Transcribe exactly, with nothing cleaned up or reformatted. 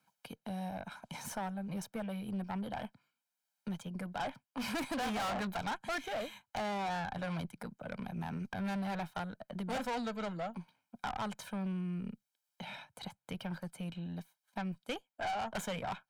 Och, eh, salen, jag spelar ju innebandy där med ett gäng gubbar. Det är jag och gubbarna. Okay. Eh, eller de är inte gubbar, de är män. Men i alla fall... Det Vad är för ålder på dem då? Allt från trettio kanske till femtio. Ja. Och så är det jag.